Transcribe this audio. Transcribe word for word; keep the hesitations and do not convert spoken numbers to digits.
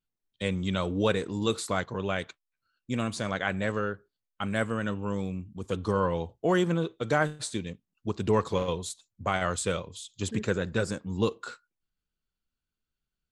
and, you know, what it looks like, or like, you know what I'm saying? Like I never, I'm never in a room with a girl or even a, a guy student with the door closed by ourselves, just because that doesn't look